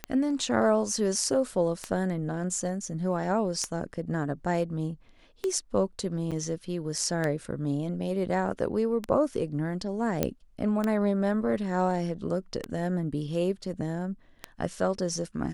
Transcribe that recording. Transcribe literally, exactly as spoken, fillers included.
And then Charles, who is so full of fun and nonsense, and who I always thought could not abide me, he spoke to me as if he was sorry for me, and made it out that we were both ignorant alike. And when I remembered how I had looked at them and behaved to them, I felt as if my